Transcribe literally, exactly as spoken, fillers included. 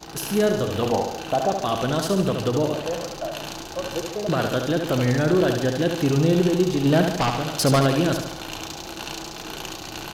सियार धबधबो, ताका पापनासम धबधबो भारतांतल्या तमिळनाडू राज्यांतल्या तिरुनेलवेली जिल्ल्यांत पापनासमा लागीं आसा.